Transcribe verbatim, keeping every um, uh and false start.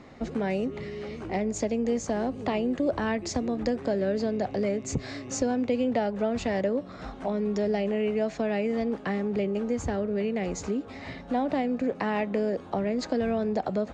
of mine and setting this up. Time to add some of the colors on the lids. So I'm taking dark brown shadow on the liner area of her eyes and I am blending this out very nicely. Now time to add uh, orange color on the above